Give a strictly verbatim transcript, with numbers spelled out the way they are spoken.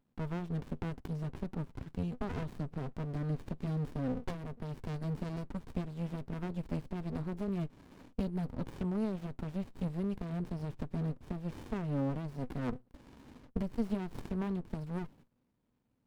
Poważne przypadki zakwepów krwi u osób poddanych szczepionce. Europejska Agencja Leków twierdzi, że prowadzi w tej sprawie dochodzenie, jednak utrzymuje, że korzyści wynikające ze szczepionek przewyższają ryzyka. Decyzja o wstrzymaniu przez Włoch